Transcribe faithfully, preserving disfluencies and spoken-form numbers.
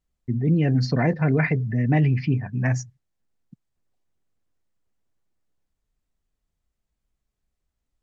الدنيا من سرعتها الواحد ملهي فيها للاسف.